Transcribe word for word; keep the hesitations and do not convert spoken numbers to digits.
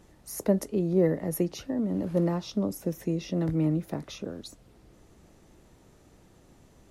spent a year as a chairman of the National Association of Manufacturers.